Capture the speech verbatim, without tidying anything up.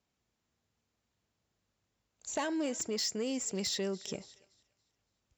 самые смешные смешилки